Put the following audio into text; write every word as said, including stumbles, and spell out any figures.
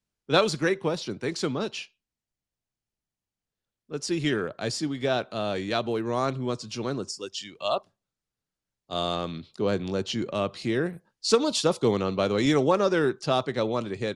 That was a great question. Thanks so much. Let's see here. I see we got uh, Ya Boy Ron who wants to join. Let's let you up. Um, go ahead and let you up here. So much stuff going on, by the way. You know, one other topic I wanted to hit